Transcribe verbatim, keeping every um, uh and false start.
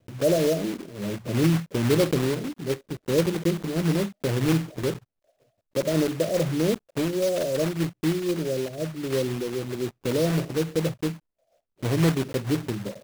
طلع يعني يعني قانون كاملة يعني، بس الشباب اللي كنت معاهم هناك فاهمين في حاجات. طبعا البقرة هناك هو رمز الخير والعدل والسلام وحاجات شبه كده، فهم بيقدسوا البقرة.